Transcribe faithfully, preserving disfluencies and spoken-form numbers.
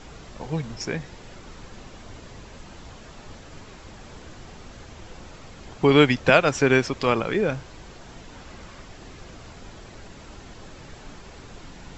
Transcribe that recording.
Uy, no sé. Puedo evitar hacer eso toda la vida.